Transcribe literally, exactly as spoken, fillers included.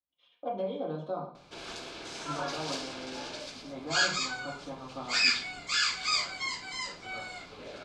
Guarda, io in realtà in Natale le, le gare sono state annotati.